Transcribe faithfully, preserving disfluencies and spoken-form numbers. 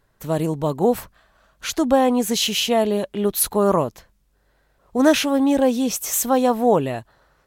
творил богов, чтобы они защищали людской род. У нашего мира есть своя воля,